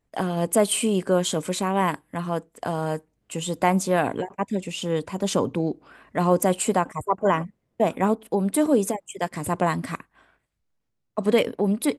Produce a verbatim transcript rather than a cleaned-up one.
呃，再去一个舍夫沙万，然后呃就是丹吉尔，拉巴特就是它的首都，然后再去到卡萨布兰，对，然后我们最后一站去的卡萨布兰卡。哦，不对，我们最